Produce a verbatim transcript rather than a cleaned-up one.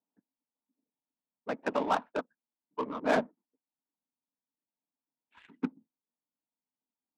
like to the left of Book of Ed.